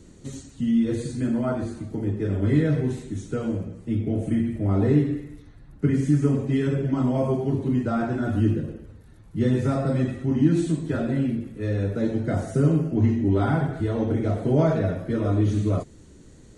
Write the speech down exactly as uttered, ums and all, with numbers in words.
que esses menores que cometeram erros, que estão em conflito com a lei, precisam ter uma nova oportunidade na vida. E é exatamente por isso que, além é, da educação curricular, que é obrigatória pela legislação,